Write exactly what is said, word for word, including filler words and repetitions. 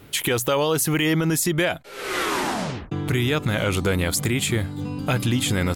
оставалось время на себя. Приятное ожидание встречи, отличное настроение.